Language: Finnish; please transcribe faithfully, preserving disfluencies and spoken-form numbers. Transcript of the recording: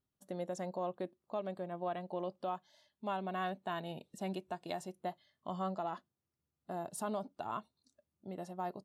mitä sen kolmenkymmenen vuoden kuluttua maailma näyttää, niin senkin takia sitten on hankala ö, sanottaa, mitä se vaikuttaa